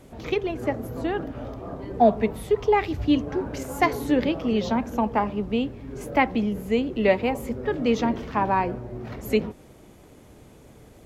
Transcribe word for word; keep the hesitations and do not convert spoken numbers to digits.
Créer de l'incertitude, on peut-tu clarifier le tout puis s'assurer que les gens qui sont arrivés, stabiliser le reste, c'est tous des gens qui travaillent. C'est